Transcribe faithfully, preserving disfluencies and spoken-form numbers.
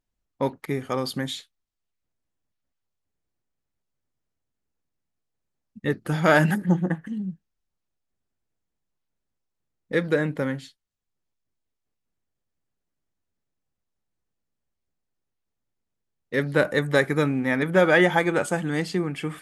اوكي خلاص ماشي. اتفقنا. ابدأ انت ماشي. ابدأ ابدأ كده، يعني ابدأ بأي حاجة، ابدأ سهل ماشي ونشوف